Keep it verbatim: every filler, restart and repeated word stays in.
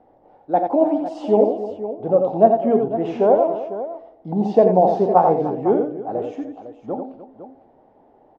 La conviction de notre nature de pécheur, initialement séparée de Dieu, à la chute, donc,